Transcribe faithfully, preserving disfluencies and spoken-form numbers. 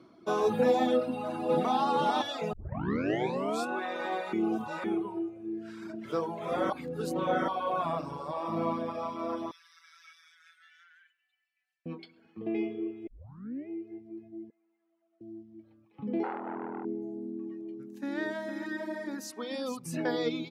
My with you, the world is wrong. This will take